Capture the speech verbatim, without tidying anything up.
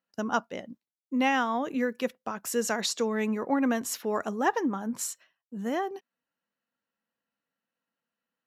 them up in. Now your gift boxes are storing your ornaments for eleven months. Then